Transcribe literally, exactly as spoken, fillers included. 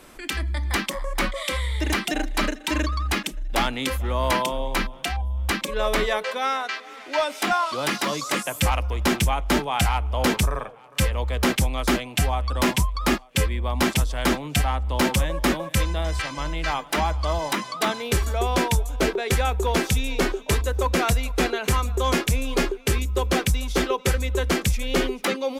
Danny Flow y la bella Cat. What's up? Yo estoy que te parto y tu gato barato. Brr. Quiero que te pongas en cuatro. Baby, vamos a hacer un trato. Vente un fin de semana ir a cuatro. Danny Flow, el bellaco, sí. Hoy te toca dica en el Hampton Inn. Pito pa' ti si lo permite Chuchín. Tengo